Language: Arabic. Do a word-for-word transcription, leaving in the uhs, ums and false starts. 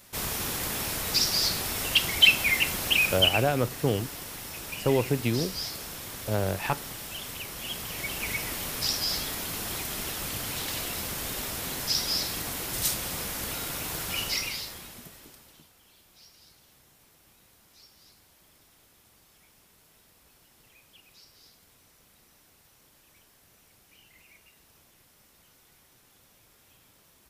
علاء مكتوم سوى فيديو حق